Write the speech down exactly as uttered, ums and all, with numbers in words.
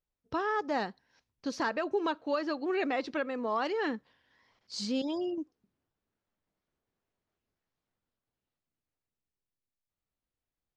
Pada, tu sabe alguma coisa, algum remédio para memória? Gente,